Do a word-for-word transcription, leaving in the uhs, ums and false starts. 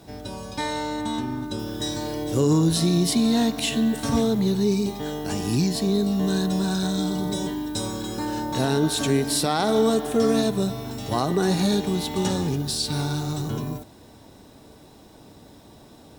Those easy action formulae are easy in my mouth. Down streets I walked forever while my head was blowing south.